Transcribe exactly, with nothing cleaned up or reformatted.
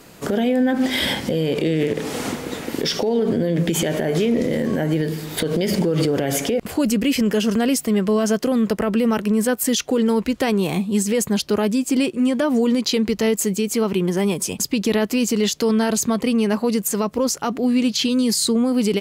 района. Школа номер пятьдесят один на девятьсот мест в городе Уральске. В ходе брифинга журналистами была затронута проблема организации школьного питания. Известно, что родители недовольны, чем питаются дети во время занятий. Спикеры ответили, что на рассмотрении находится вопрос об увеличении суммы выделяемой